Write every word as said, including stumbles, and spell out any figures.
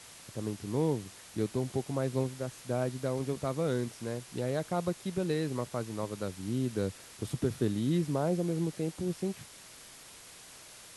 apartamento novo, e eu tô um pouco mais longe da cidade da onde eu tava antes, né? E aí acaba que, beleza, uma fase nova da vida, tô super feliz, mas ao mesmo tempo sente